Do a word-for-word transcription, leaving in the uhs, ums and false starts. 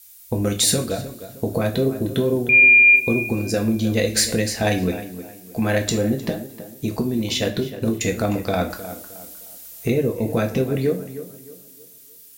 Omuri Kisoga okwata oruguuto orukugumizamu Jinja Express Highway kumara kilomita ikumi n'ishatu n'obucweka mukaaga. Rero okwate buryo